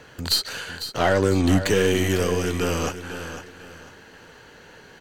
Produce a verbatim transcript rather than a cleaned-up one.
Ireland, U K, you know, and uh,